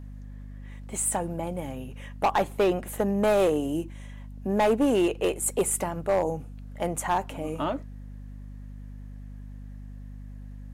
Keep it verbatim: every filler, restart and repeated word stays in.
There's so many, but I think for me, maybe it's Istanbul in Turkey. Oh.